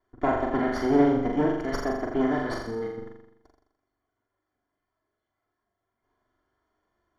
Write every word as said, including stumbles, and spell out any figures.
Porta per accedir a l'interior que ha estat tapiada recentment.